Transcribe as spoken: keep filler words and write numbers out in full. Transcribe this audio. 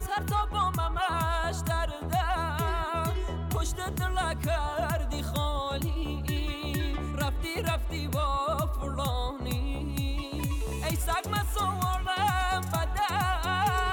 سر تو با ممش دردم پشت دل کردی خالی رفتی رفتی با فلانی ای سگ مسوارم بدم